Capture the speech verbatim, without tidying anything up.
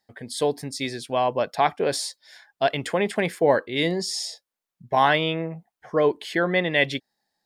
consultancies as well. But talk to us uh, in twenty twenty-four, is buying procurement and education